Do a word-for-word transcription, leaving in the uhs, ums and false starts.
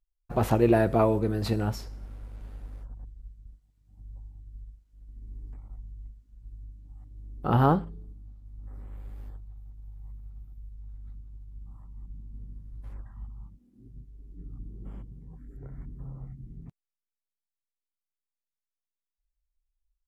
pasarela de pago que mencionás? Ajá.